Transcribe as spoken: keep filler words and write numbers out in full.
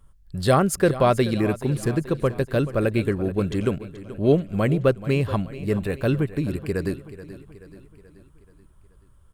ஜான்ஸ்கர் பாதையில் இருக்கும் செதுக்கப்பட்ட கல் பலகைகள் ஒவ்வொன்றிலும் ஓம் மணி பத்மே ஹம் என்ற கல்வெட்டு இருக்கிறது.